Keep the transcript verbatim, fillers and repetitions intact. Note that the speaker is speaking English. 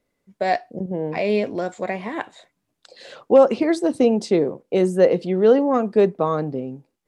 but mm-hmm. I love what I have. Well, here's the thing too, is that if you really want good bonding,